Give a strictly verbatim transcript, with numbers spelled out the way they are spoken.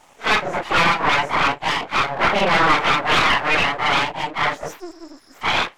that was a categorized, I think, and let me know if I ran over, but I think that was just